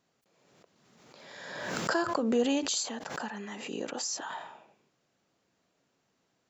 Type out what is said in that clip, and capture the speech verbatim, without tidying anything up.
как уберечься от коронавируса